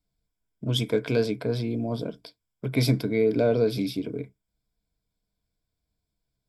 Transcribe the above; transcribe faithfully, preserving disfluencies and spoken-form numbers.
Música clásica, sí, Mozart. Porque siento que la verdad sí sirve.